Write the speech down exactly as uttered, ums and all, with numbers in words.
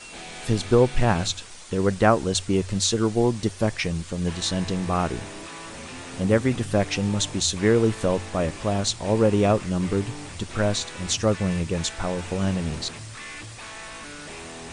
If his bill passed, there would doubtless be a considerable defection from the dissenting body, and every defection must be severely felt by a class already outnumbered, depressed, and struggling against powerful enemies.